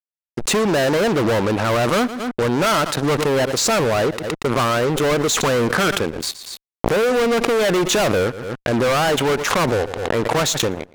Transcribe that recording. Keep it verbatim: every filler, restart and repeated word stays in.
The two men and the woman, however, were not looking at the sunlight, the vines, or the swaying curtains. They were looking at each other, and their eyes were troubled and questioning.